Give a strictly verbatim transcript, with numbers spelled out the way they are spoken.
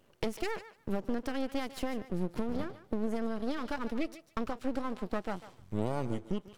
Est-ce que votre notoriété actuelle vous convient ou vous aimeriez encore un public encore plus grand, pourquoi pas? Ouais, bah écoute,